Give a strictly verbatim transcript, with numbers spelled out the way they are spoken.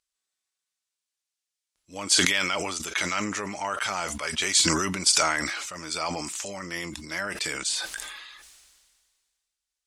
Once again, that was the Conundrum Archive by Jason Rubinstein from his album Four Named Narratives.